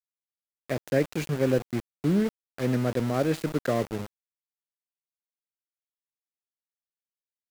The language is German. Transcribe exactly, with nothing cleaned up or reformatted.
Er zeigte schon relativ früh eine mathematische Begabung.